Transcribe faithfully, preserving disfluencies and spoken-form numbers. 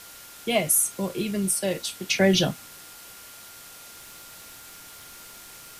Yes, or even search for treasure.